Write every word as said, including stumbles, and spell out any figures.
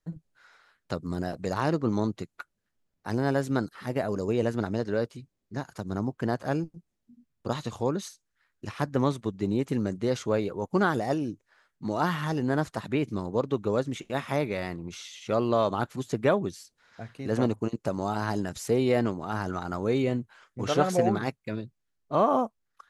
طب ما انا بالعقل بالمنطق، هل انا لازما حاجه اولويه لازم اعملها دلوقتي؟ لا، طب ما انا ممكن اتقل براحتي خالص لحد ما اظبط دنيتي الماديه شويه، واكون على الاقل مؤهل ان انا افتح بيت. ما هو برضو الجواز مش اي حاجه يعني، مش يلا معاك فلوس تتجوز. اكيد لازم أن طبعا. يكون انت مؤهل نفسيا ومؤهل معنويا، ما ده اللي انا والشخص اللي بقوله. معاك كمان. اه.